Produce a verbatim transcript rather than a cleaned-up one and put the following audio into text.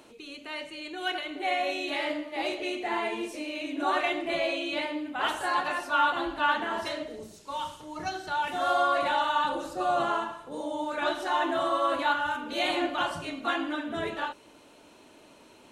Pitäisi nuoren teidän, ei pitäisi nuoren teidän, vasta kasvavan kanasen uskoa uuron sanoja, uskoa uuron sanoja, miehen paskin pannon noita.